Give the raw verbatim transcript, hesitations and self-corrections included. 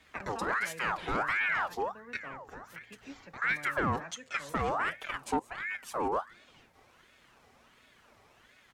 The results, so keep these tips in mind and grab your code and get